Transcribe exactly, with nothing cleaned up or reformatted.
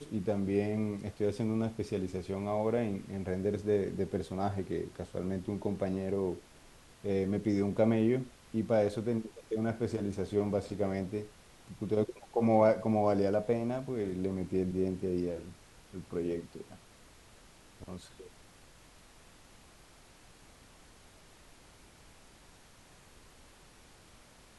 y también estoy haciendo una especialización ahora en, en renders de, de personaje, que casualmente un compañero eh, me pidió un camello y para eso tenía que hacer una especialización básicamente. Entonces, como, va- como valía la pena, pues le metí el diente ahí al, al proyecto. Ya. Entonces,